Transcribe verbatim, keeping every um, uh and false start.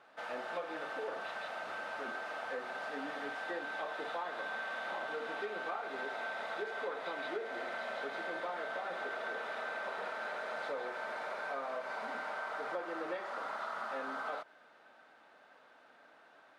and plug in a cord. And you can extend up to five of them. Oh. The thing about it is, this cord comes with you, but you can buy a five foot cord. Okay. So, uh, you plug in the next one, and up